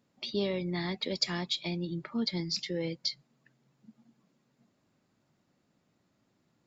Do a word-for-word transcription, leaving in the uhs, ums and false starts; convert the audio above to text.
appear not to attach any importance to it.